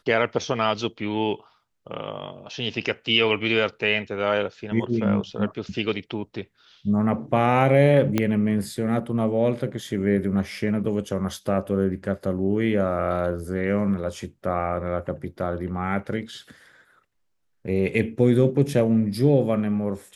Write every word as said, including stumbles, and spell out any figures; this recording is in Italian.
che era il personaggio più eh, significativo, il più divertente, dai, alla fine Sì, Morpheus era il più figo di tutti. non appare, viene menzionato una volta che si vede una scena dove c'è una statua dedicata a lui, a Zeo, nella città, nella capitale di Matrix. E, e poi dopo c'è un giovane Morpheus,